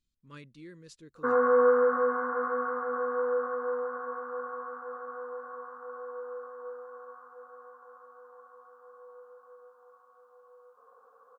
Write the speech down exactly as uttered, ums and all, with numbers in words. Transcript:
My dear Mister Collector.